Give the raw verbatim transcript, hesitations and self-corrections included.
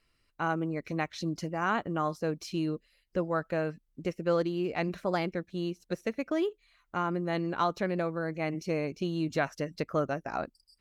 um, and your connection to that, and also to the work of disability and philanthropy specifically. Um, and then I'll turn it over again to, to you, Justice, to close us out.